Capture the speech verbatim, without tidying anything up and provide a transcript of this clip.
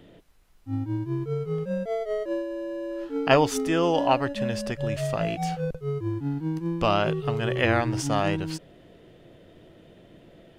I will still opportunistically fight, but I'm going to err on the side of...